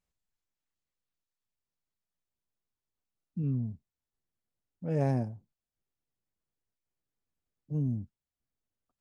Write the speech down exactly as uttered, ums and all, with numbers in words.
うん。ええ。うん。